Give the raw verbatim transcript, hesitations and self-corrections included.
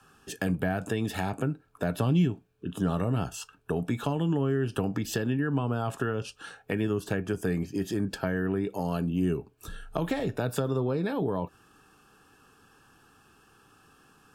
and bad things happen, that's on you. It's not on us. Don't be calling lawyers. Don't be sending your mom after us. Any of those types of things. It's entirely on you. Okay, that's out of the way now. We're all